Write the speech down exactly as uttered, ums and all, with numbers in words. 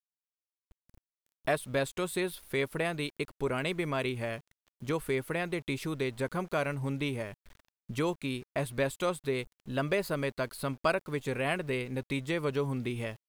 Asbestosis ਫੇਫੜਿਆਂ ਦੀ ਇੱਕ ਪੁਰਾਣੀ ਬਿਮਾਰੀ ਹੈ ਜੋ ਫੇਫੜਿਆਂ ਦੇ ਟਿਸ਼ੂ ਦੇ ਜ਼ਖ਼ਮ ਕਾਰਨ ਹੁੰਦੀ ਹੈ, ਜੋ ਕਿ ਐਸਬੈਸਟੋਸ ਦੇ ਲੰਬੇ ਸਮੇਂ ਤੱਕ ਸੰਪਰਕ ਵਿੱਚ ਰਹਿਣ ਦੇ ਨਤੀਜੇ ਵਜੋਂ ਹੁੰਦੀ ਹੈ।